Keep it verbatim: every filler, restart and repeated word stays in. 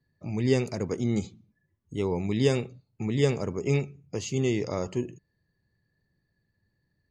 miliyan arba'in ne. Yawa miliyan miliyan arba'in shine a